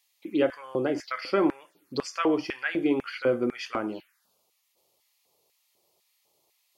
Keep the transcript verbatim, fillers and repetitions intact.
jako najstarszemu dostało się największe wymyślanie.